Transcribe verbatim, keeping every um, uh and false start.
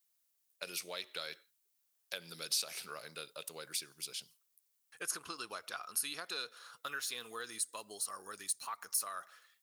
and is wiped out in the mid-second round at, at the wide receiver position. It's completely wiped out. And so you have to understand where these bubbles are, where these pockets are.